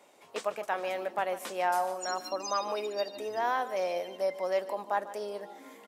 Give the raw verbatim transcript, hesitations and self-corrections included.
y porque también me parecía una forma muy divertida de, de poder compartir